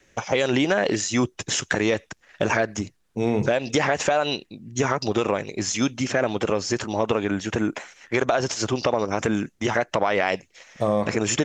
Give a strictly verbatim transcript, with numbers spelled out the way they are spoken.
صحيا لينا الزيوت، السكريات، الحاجات دي. امم. فاهم؟ دي حاجات فعلا، دي حاجات مضره يعني. الزيوت دي فعلا مضره، الزيت المهدرج، الزيوت ال... غير بقى زيت الزيتون طبعا والحاجات ال... دي حاجات طبيعيه عادي. اه. لكن الزيوت